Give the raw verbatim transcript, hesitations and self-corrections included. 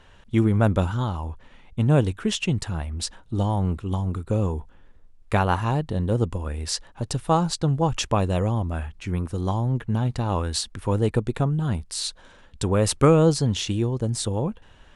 You remember how, in early Christian times, long, long ago, Galahad and other boys had to fast and watch by their armour during the long night hours before they could become knights, to wear spurs and shield and sword?